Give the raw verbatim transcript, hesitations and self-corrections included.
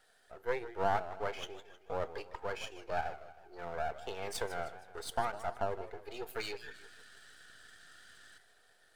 a very broad question or a big question that, you know, that I can't answer in a response. I'll probably make a video for you.